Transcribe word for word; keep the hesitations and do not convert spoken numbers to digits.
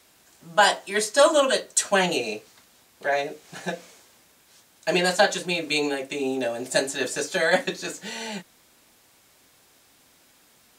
but you're still a little bit twangy, right? I mean, that's not just me being like the, you know, insensitive sister. It's just...